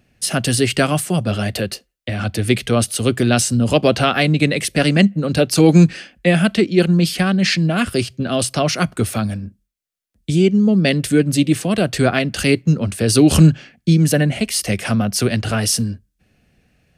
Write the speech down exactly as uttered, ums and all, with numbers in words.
Es hatte sich darauf vorbereitet. Er hatte Victors zurückgelassene Roboter einigen Experimenten unterzogen, er hatte ihren mechanischen Nachrichtenaustausch abgefangen. Jeden Moment würden sie die Vordertür eintreten und versuchen, ihm seinen Hextech-Hammer zu entreißen.